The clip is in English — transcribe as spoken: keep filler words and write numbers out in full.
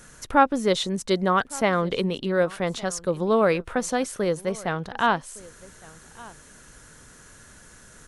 propositions did not sound in the ear of Francesco Valori precisely as they sound to us.